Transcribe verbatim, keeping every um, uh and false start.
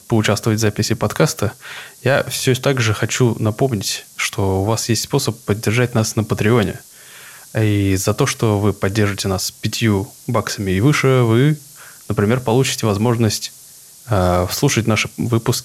поучаствовать в записи подкаста, я все так же хочу напомнить, что у вас есть способ поддержать нас на Патреоне. И за то, что вы поддержите нас пятью баксами и выше, вы, например, получите возможность э, слушать наши выпуски